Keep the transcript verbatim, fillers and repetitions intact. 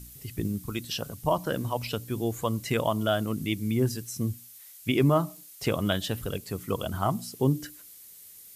Ich bin politischer Reporter im Hauptstadtbüro von T-Online und neben mir sitzen, wie immer, T-Online-Chefredakteur Florian Harms und